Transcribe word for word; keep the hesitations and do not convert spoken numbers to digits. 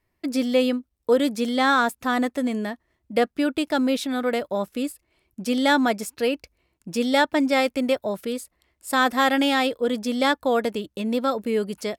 ഓരോ ജില്ലയും ഒരു ജില്ലാ ആസ്ഥാനത്ത് നിന്ന് ഡെപ്യൂട്ടി കമ്മീഷണറുടെ ഓഫീസ്, ജില്ലാ മജിസ്ട്രേറ്റ്, ജില്ലാ പഞ്ചായത്തിന്റെ ഓഫീസ്, സാധാരണയായി ഒരു ജില്ലാ കോടതി എന്നിവ ഉപയോഗിച്ച്